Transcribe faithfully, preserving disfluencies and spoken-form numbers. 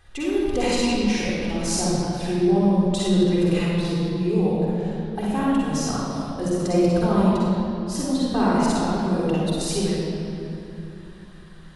During a desk trip last summer through one or two of the river counties of New York, I found myself, as the day declined, somewhat embarrassed about the road I was pursuing.